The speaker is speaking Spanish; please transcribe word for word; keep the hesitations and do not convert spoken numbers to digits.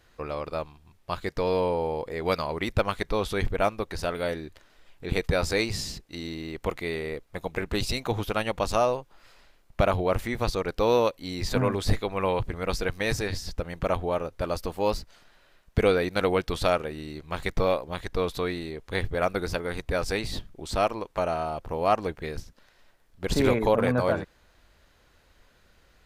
Pero la verdad, más que todo, eh, bueno, ahorita más que todo estoy esperando que salga el, el G T A seis y porque me compré el Play cinco justo el año pasado para jugar FIFA sobre todo y solo lo Mm. usé como los primeros tres meses también para jugar The Last of Us, pero de ahí no lo he vuelto a usar y más que todo, más que todo estoy pues esperando que salga el G T A seis, usarlo para probarlo y pues ver si lo Sí, corre, también ¿no? acá. El,